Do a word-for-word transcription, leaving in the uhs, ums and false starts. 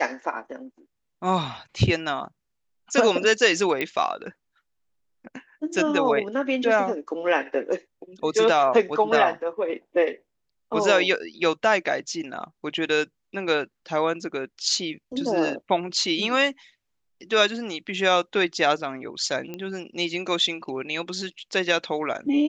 想法这样子。啊，天哪，这个我们在这里是违法的。真的，我们那边就是很公然的了。我知道，很公然的会，对，我知道有有待改进啊。我觉得那个台湾这个气就是风气，因为对啊，就是你必须要对家长友善，就是你已经够辛苦了，你又不是在家偷懒。没